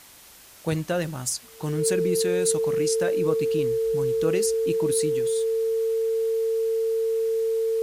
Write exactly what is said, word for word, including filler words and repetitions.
Cuenta además con un servicio de socorrista y botiquín, monitores y cursillos.